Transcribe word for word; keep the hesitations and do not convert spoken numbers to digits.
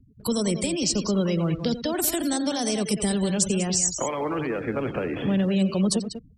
Codo de tenis o codo de golf. Doctor Fernando Ladero, ¿qué tal? Buenos días. Hola, buenos días. ¿Qué tal estáis? Bueno, bien, con mucho...